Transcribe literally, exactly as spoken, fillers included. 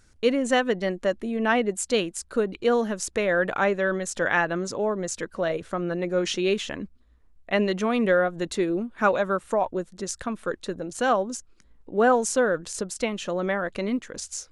It is evident that the United States could ill have spared either Mister Adams or Mister Clay from the negotiation, and the joinder of the two, however fraught with discomfort to themselves, well served substantial American interests.